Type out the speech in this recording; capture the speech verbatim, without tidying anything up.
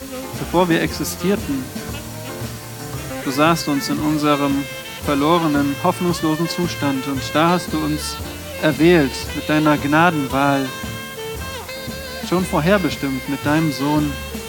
bevor wir existierten. Du sahst uns in unserem verlorenen, hoffnungslosen Zustand und da hast du uns erwählt mit deiner Gnadenwahl, schon vorherbestimmt mit deinem Sohn